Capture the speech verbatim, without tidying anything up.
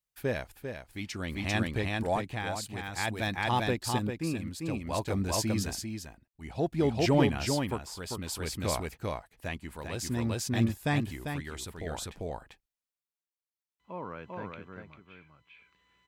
Fifth, fifth, featuring, featuring hand-picked broadcasts with Advent, Advent topics, topics and themes, and themes to welcome, to the, welcome season. the season. We hope you'll we join, hope you'll join us for Christmas, for Christmas with, Cook. with Cook. Thank you for thank listening, you for listening, and thank and you, thank for, your you for your support. All right, All thank, right, you, very thank you very much.